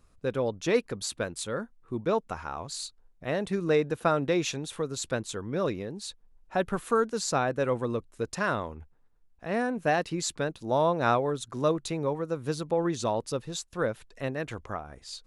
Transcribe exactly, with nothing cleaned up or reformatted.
that old Jacob Spencer, who built the house, and who laid the foundations for the Spencer millions, had preferred the side that overlooked the town, and that he spent long hours gloating over the visible results of his thrift and enterprise.